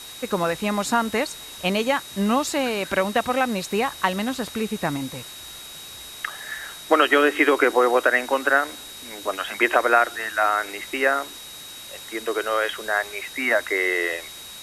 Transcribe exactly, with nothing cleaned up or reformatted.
Y como decíamos antes, en ella no se pregunta por la amnistía, al menos explícitamente. Bueno, yo decido que voy a votar en contra. Cuando se empieza a hablar de la amnistía, entiendo que no es una amnistía que